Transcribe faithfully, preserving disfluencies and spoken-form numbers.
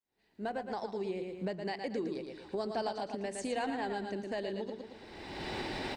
ما بدنا أضوية، بدنا أدوية. وانطلقت المسيرة من أمام تمثال المغ